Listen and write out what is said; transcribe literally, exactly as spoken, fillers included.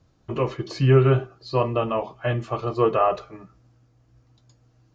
Und Offiziere, sondern auch einfache Soldaten.